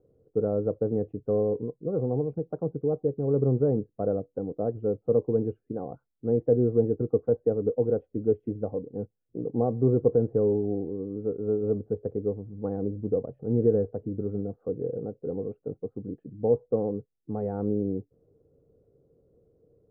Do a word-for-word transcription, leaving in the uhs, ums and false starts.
która zapewnia ci to, no, no wiesz, no możesz mieć taką sytuację, jak miał LeBron James parę lat temu, tak, że co roku będziesz w finałach. No i wtedy już będzie tylko kwestia, żeby ograć tych gości z zachodu, nie? No, ma duży potencjał, że, żeby coś takiego w Miami zbudować. No niewiele jest takich drużyn na wschodzie, na które możesz w ten sposób liczyć. Boston, Miami,